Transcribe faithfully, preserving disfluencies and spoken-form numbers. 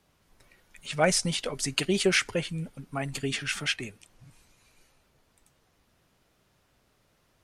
Ich weiß nicht, ob Sie Griechisch sprechen und mein Griechisch verstehen.